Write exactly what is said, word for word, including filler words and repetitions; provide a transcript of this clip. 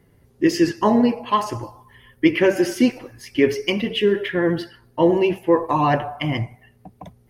This is only possible because the sequence gives integer terms only for odd n.